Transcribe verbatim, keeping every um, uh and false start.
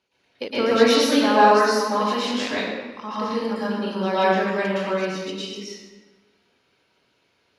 It voraciously devours small fish and shrimp, often accompanied with larger predatory species.